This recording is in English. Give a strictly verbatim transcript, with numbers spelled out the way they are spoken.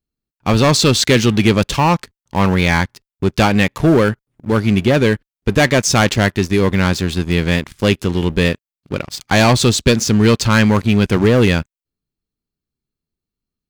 I was also scheduled to give a talk on React with .dot net Core working together, but that got sidetracked as the organizers of the event flaked a little bit. What else? I also spent some real time working with Aurelia.